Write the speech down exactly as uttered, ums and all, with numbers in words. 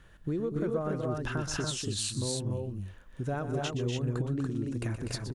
We were provided with passes to Smolny, without which no one could leave the capital.